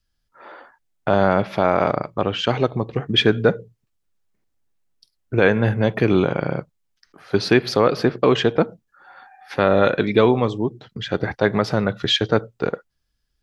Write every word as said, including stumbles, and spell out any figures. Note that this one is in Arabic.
آه فأرشح لك مطروح بشدة، لأن هناك ال- في صيف، سواء صيف أو شتاء، فالجو مظبوط. مش هتحتاج مثلا إنك في الشتاء